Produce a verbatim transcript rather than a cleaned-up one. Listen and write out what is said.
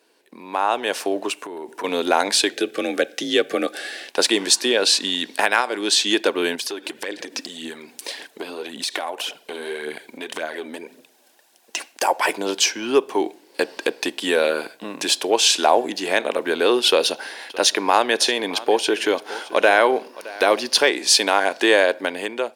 Meget mere fokus på, på noget langsigtet, på nogle værdier, på noget, der skal investeres i. Han har været ude at sige, at der er blevet investeret gevaldigt i, hvad hedder det, i Scout-netværket, øh, men det, der er jo bare ikke noget, der tyder på, at, at det giver mm. det store slag i de handler, der bliver lavet. Så altså, der skal meget mere til end en sportsdirektør. Og der er jo, der er jo de tre scenarier. Det er, at man henter